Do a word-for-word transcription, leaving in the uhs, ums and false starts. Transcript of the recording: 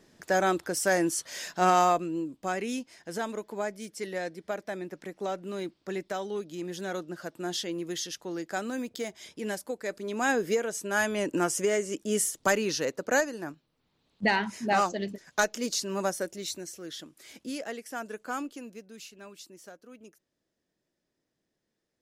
Докторантка Science Пари, замруководителя Департамента прикладной политологии и международных отношений Высшей школы экономики. И, насколько я понимаю, Вера с нами на связи из Парижа. Это правильно? Да, да, а, абсолютно. Отлично, мы вас отлично слышим. И Александр Камкин, ведущий научный сотрудник